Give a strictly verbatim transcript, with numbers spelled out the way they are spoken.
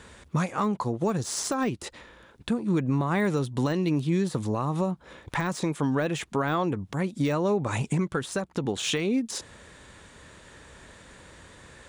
My uncle, what a sight! Don't you admire those blending hues of lava, passing from reddish-brown to bright yellow by imperceptible shades?